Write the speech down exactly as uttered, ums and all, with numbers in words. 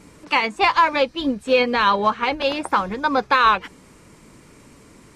感谢二位并肩呐、啊，我还没嗓子那么大。